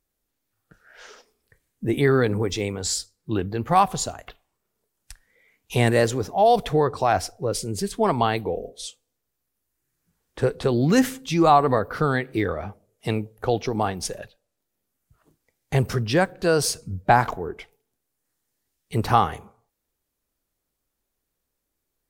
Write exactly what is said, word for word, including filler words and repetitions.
the era in which Amos lived and prophesied. And as with all Torah class lessons, it's one of my goals to, to lift you out of our current era and cultural mindset and project us backward in time